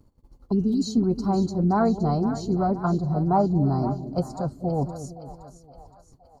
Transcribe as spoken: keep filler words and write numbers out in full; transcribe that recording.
Although she retained her married name, she wrote under her maiden name, Esther Forbes.